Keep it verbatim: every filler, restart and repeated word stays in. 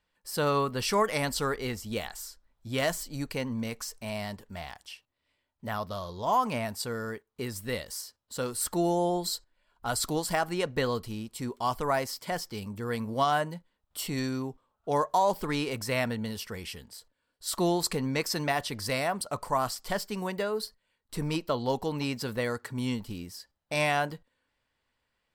So the short answer is yes. Yes, you can mix and match. Now the long answer is this. So schools, uh, schools have the ability to authorize testing during one, two, or all three exam administrations. Schools can mix and match exams across testing windows to meet the local needs of their communities. And